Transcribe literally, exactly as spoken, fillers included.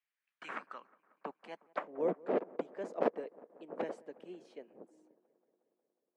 difficult to get to work because of the investigations.